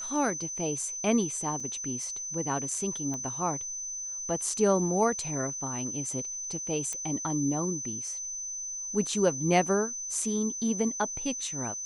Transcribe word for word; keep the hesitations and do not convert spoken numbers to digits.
Hard to face any savage beast without a sinking of the heart, but still more terrifying is it to face an unknown beast, which you have never seen even a picture of